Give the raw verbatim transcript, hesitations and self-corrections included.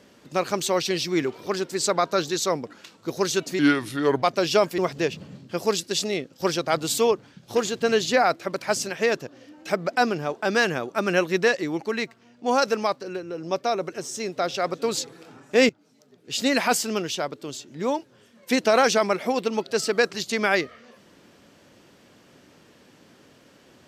نهار خمسة وعشرين جويلية وخرجت في سبعطاش ديسمبر وخرجت في في أربعطاش جانفي واحد عشر خرجت شنو؟ خرجت على الدستور، خرجت نجاعة تحب تحسن حياتها، تحب أمنها وأمانها وأمنها الغذائي والكليك، مو هذا المعط... المطالب الأساسية نتاع الشعب التونسي. إيه شنو اللي حسن منه الشعب التونسي؟ اليوم في تراجع ملحوظ المكتسبات الاجتماعية.